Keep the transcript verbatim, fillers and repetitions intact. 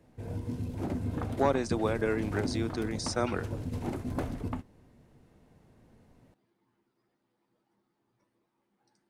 What is the weather in Brazil during summer?